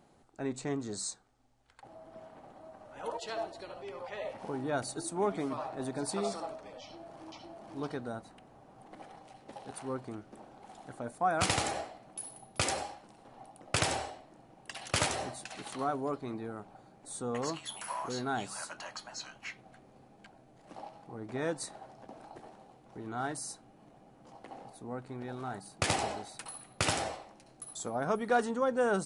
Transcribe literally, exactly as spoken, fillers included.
any changes. I hope Chapman's gonna be okay. Oh yes, it's working, as you can see. Look at that. It's working. If I fire, it's it's right working there. So very nice. Very good. Very nice. It's working real nice. Look at this. So I hope you guys enjoyed this.